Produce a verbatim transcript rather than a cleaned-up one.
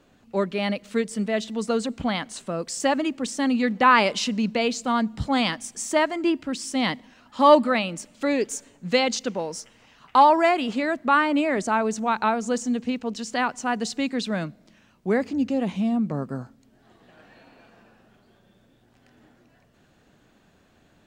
Organic fruits and vegetables, those are plants, folks. seventy percent of your diet should be based on plants. seventy percent. Whole grains, fruits, vegetables. Already here at Bioneers, I was, I was listening to people just outside the speaker's room. Where can you get a hamburger?